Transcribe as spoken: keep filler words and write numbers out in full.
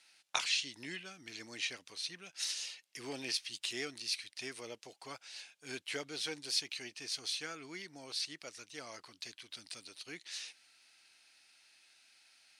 archi nuls, mais les moins chers possibles, et où on expliquait, on discutait, voilà pourquoi euh, tu as besoin de sécurité sociale, oui, moi aussi, patati, on racontait tout un tas de trucs.